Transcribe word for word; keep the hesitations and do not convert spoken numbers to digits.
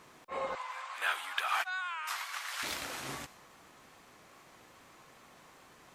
Now you die.